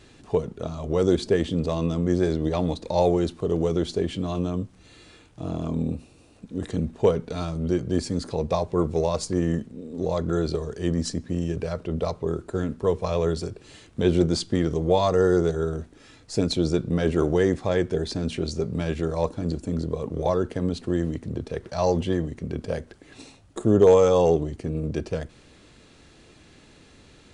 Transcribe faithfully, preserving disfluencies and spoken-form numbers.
put uh, weather stations on them. These days we almost always put a weather station on them. Um, we can put uh, th these things called Doppler velocity loggers or A D C P, adaptive Doppler current profilers, that measure the speed of the water. They're sensors that measure wave height. There are sensors that measure all kinds of things about water chemistry. We can detect algae, we can detect crude oil, we can detect